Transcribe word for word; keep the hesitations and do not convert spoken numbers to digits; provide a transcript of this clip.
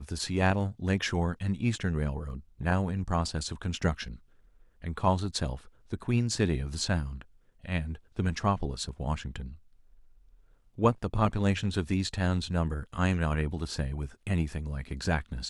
of the Seattle, Lakeshore, and Eastern Railroad, now in process of construction, and calls itself the Queen City of the Sound and the metropolis of Washington. What the populations of these towns number, I am not able to say with anything like exactness.